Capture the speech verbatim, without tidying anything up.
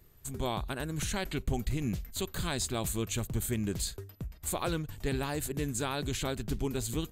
offenbar an einem Scheitelpunkt hin zur Kreislaufwirtschaft befindet. Vor allem der live in den Saal geschaltete Bundeswirtschaftsminister